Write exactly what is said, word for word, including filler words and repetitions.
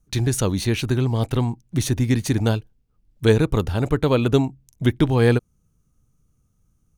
പ്രൊജക്റ്റിന്റെ സവിശേഷതകൾ മാത്രം വിശദീകരിച്ചിരുന്നാൽ വേറെ പ്രധാനപ്പെട്ട വല്ലതും വിട്ടുപോയാലോ?